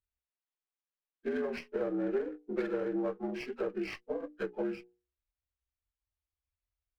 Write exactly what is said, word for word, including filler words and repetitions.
Nire ostean ere, bere hainbat musika diskoa ekoiztu.